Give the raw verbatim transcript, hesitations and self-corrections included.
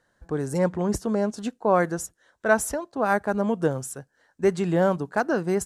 Por exemplo, um instrumento de cordas para acentuar cada mudança, dedilhando cada vez